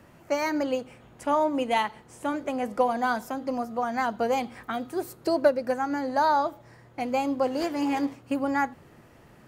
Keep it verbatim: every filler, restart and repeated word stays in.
family told me that something is going on, something was going on. But then I'm too stupid because I'm in love and then believing him, he would not